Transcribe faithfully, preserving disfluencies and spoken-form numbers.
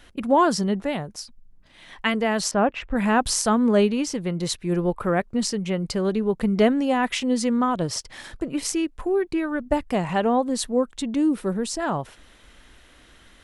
It was an advance. And as such, perhaps some ladies of indisputable correctness and gentility will condemn the action as immodest. But you see, poor dear Rebecca had all this work to do for herself.